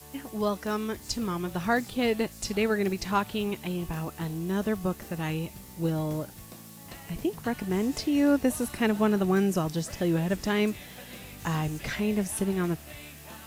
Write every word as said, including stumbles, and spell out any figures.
Welcome to Mom of the Hard Kid. Today we're going to be talking about another book that I will, I think, recommend to you. This is kind of one of the ones I'll just tell you ahead of time. I'm kind of sitting on the